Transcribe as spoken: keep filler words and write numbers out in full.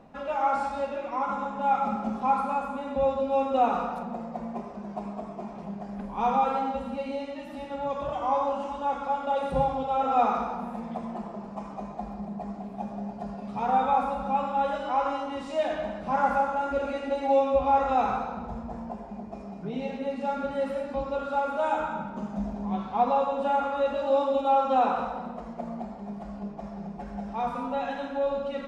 Aşık edim anında karşılas men boldum onda. Ağayın bizge endi senin otur avucun atkanday soğunarga. Kara basıp kalmayın al endişe karasattan kirgendey ombu karga. Meyirmencan bilesin bıldır жазда alavun жағып еді oğlun alda. Kasımda inim bolup kep